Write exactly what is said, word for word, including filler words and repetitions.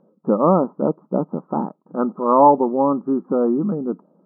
to us, that's that's a fact. And for all the ones who say, you mean that